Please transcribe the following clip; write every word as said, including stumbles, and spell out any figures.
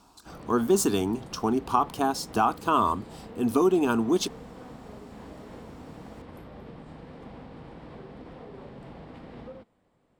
or visiting twenty popcast dot com and voting on which